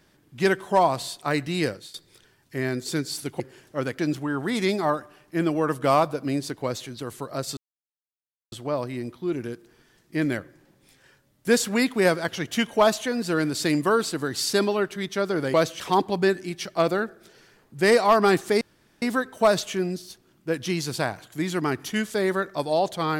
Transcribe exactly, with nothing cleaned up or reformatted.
get across ideas. And since the or the questions we're reading are in the Word of God, that means the questions are for us as well. He included it in there. This week we have actually two questions. They're in the same verse. They're very similar to each other. They complement each other. They are my favorite questions that Jesus asked. These are my two favorite of all time.